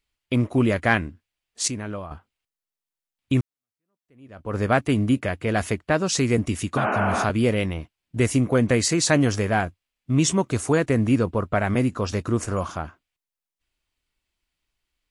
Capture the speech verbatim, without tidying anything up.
en Culiacán, Sinaloa. Información obtenida por Debate indica que el afectado se identificó como Javier N., de cincuenta y seis años de edad, mismo que fue atendido por paramédicos de Cruz Roja.